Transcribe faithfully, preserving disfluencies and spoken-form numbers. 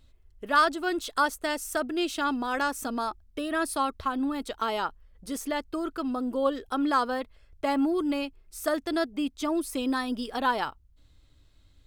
राजवंश आस्तै सभनें शा माड़ा समां तेरां सौ ठानुए च आया, जिसलै तुर्क मंगोल हमलावर तैमूर ने सल्तनत दी च'ऊं सेनाएं गी हराया।